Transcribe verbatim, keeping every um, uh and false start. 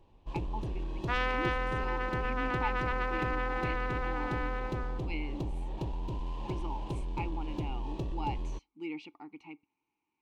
I've also been linked to this, so leave me a five-star review with your quiz results. I want to know what leadership archetype